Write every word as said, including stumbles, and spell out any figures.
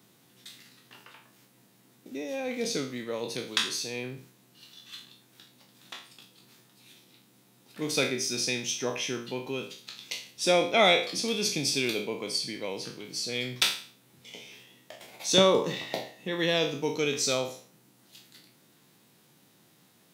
Yeah, I guess it would be relatively the same. Looks like it's the same structure booklet. So, alright, so we'll just consider the booklets to be relatively the same. So, here we have the booklet itself.